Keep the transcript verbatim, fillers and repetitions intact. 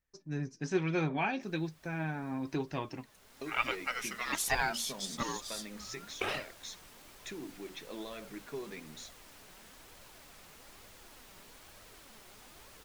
¿Es es el Breath of the Wild o te gusta, o te gusta otro? Nada, Okay, parece con los seven dos. songs Los... spanning six tracks, two of which are live recordings.